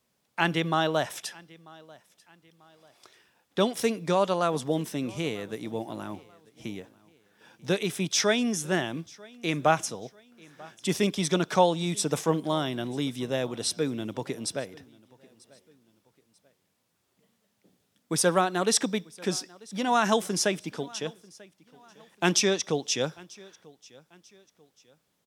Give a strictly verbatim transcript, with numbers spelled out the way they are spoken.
and in my left. Don't think God allows one thing here that he won't allow here. That if he trains them in battle, do you think he's going to call you to the front line and leave you there with a spoon and a bucket and spade? We said, right, now this could be, because you know our health and safety culture and church culture